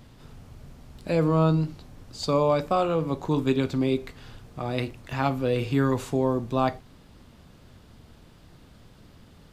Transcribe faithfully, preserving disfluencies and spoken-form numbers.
Hey everyone, so I thought of a cool video to make. I have a Hero four Black